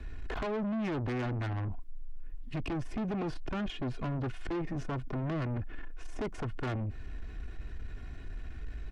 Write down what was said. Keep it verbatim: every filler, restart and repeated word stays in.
Call me a bear now. You can see the mustaches on the faces of the men, six of them.